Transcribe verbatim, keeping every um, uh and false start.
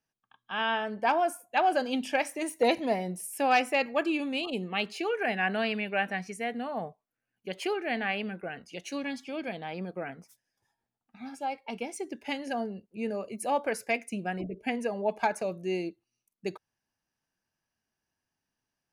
And that was that was an interesting statement. So I said, what do you mean? My children are not immigrants. And she said, no, your children are immigrants. Your children's children are immigrants. And I was like, I guess it depends on, you know, it's all perspective, and it depends on what part of the the